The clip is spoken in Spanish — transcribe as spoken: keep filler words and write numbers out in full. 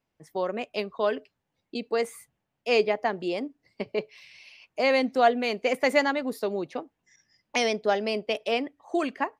transforme en Hulk y pues ella también, eventualmente, esta escena me gustó mucho, eventualmente en Hulka,